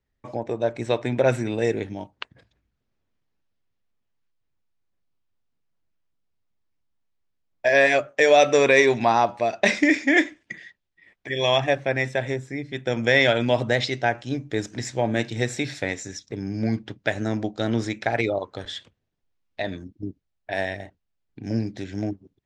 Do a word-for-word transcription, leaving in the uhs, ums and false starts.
A conta daqui só tem brasileiro, irmão. É, eu adorei o mapa. Tem lá uma referência a Recife também, ó. O Nordeste está aqui em peso, principalmente recifenses. Tem muito pernambucanos e cariocas. É, mu- é muitos, muitos.